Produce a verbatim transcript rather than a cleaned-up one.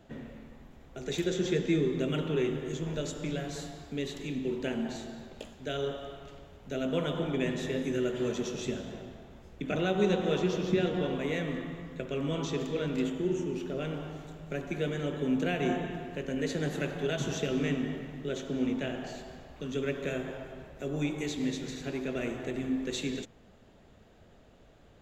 El teixit associatiu de Martorell és un dels pilars més importants de la bona convivència i de la cohesió social. I parlar avui de cohesió social quan veiem que pel món circulen discursos que van pràcticament al contrari, que tendeixen a fracturar socialment les comunitats, doncs jo crec que avui és més necessari que mai tenir un teixit